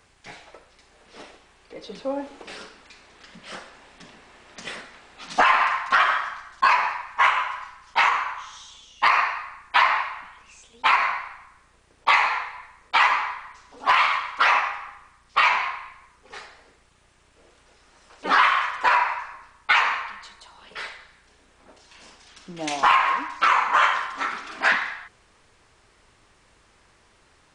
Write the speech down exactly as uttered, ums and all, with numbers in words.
Get your toy. No.